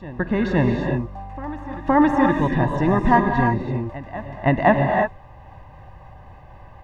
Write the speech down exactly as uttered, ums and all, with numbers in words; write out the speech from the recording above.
fabrication, pharmaceutical testing or packaging, and F.